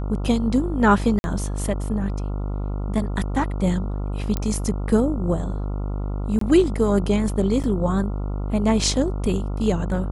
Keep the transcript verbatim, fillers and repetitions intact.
"We can do nothing else," said Funati. "Then attack them if it is to go well. You will go against the little one, and I shall take the other."